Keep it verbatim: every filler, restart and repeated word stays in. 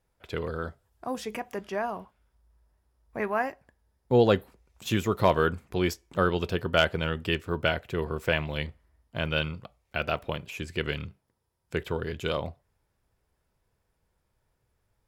to her. Oh, she kept the gel. Wait, what? Well, like, she was recovered. Police are able to take her back and then gave her back to her family. And then at that point, she's given Victoria gel.